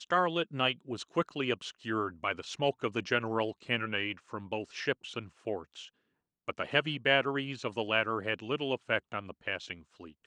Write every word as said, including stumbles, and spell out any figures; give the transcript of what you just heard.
Starlit night was quickly obscured by the smoke of the general cannonade from both ships and forts, but the heavy batteries of the latter had little effect on the passing fleet.